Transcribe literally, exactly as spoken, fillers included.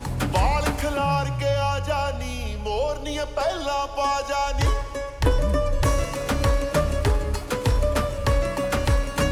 बाल खिलार के आ जानी मोरनिया पहला पा जानी